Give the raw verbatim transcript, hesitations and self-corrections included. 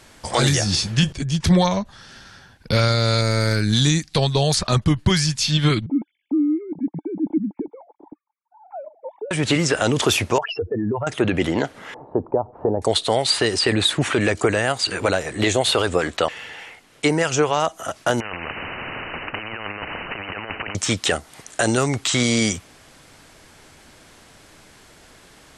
Allez-y, dites, dites-moi euh, les tendances un peu positives. J'utilise un autre support qui s'appelle l'oracle de Béline. Cette carte, c'est l'inconstance, c'est, c'est le souffle de la colère. Voilà, les gens se révoltent. Émergera un homme, évidemment politique, un homme qui